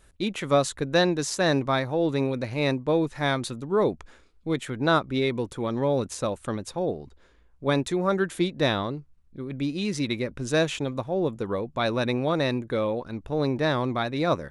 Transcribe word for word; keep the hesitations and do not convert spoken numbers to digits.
Each of us could then descend by holding with the hand both halves of the rope, which would not be able to unroll itself from its hold. When two hundred feet down, it would be easy to get possession of the whole of the rope by letting one end go and pulling down by the other.